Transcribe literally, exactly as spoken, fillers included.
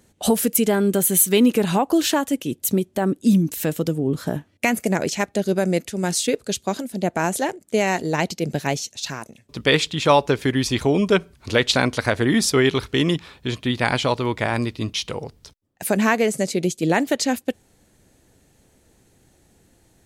Hoffen Sie dann, dass es weniger Hagelschäden gibt mit dem Impfen von der Wolken? Ganz genau. Ich habe darüber mit Thomas Schöb gesprochen von der Basler. Der leitet den Bereich Schaden. Der beste Schaden für unsere Kunden und letztendlich auch für uns, so ehrlich bin ich, ist natürlich der Schaden, der gerne nicht entsteht. Von Hagel ist natürlich die Landwirtschaft betroffen.